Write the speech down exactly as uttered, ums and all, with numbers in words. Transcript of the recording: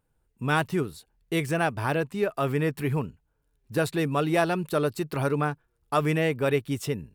माथ्युज एकजना भारतीय अभिनेत्री हुन् जसले मलयालम चलचित्रहरूमा अभिनय गरेकी छिन्।